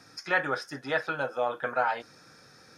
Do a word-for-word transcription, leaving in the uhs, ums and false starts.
Disgled yw astudiaeth flynyddol Gymraeg.